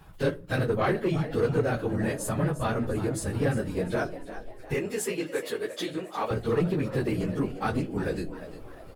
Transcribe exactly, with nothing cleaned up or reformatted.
புத்தர் தனது வாழ்க்கையை துறந்ததாக உள்ள சமண பாரம்பரியம் சரியானது என்றால் தென் திசையில் பெற்ற வெற்றியும் அவர் தொடங்கி வைத்ததே என்றும் அதில் உள்ளது.